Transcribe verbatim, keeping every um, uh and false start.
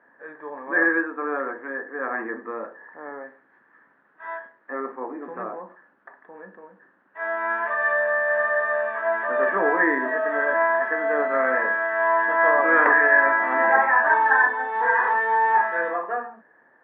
Elle tourne, ouais. Mais je vais l'arranger un peu. Ah ouais. Elle le faut, oui, comme ça. Tournez, tournez. Attention, oui.